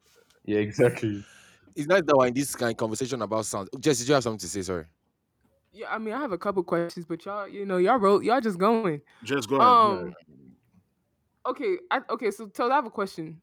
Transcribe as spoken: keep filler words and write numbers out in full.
Yeah, exactly. It's nice that we're in this kind of conversation about sound. Jesse, did you have something to say? Sorry. Yeah, I mean, I have a couple questions, but y'all, you know, y'all wrote, y'all just going. Just go ahead. Um, yeah. Okay, I, okay. So, Toad, I have a question.